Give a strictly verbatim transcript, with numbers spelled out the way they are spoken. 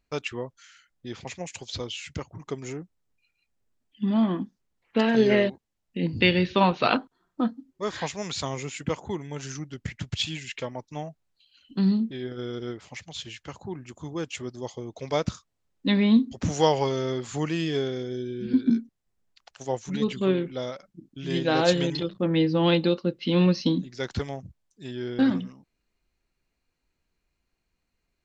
ça, tu vois. Et franchement, je trouve ça super cool comme jeu. Hmm, ça a Et euh, l'air intéressant, ça. ouais, franchement, mais c'est un jeu super cool. Moi, je joue depuis tout petit jusqu'à maintenant. Mhm. Et euh, franchement, c'est super cool. Du coup, ouais, tu vas devoir euh, combattre Oui. pour pouvoir euh, voler, euh, pouvoir voler du coup D'autres la, les, la team villages, ennemie. d'autres maisons et d'autres teams aussi. Exactement. Et, euh, Ah,